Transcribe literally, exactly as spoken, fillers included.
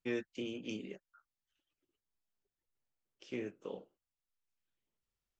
キューティーイー でやった。キュート。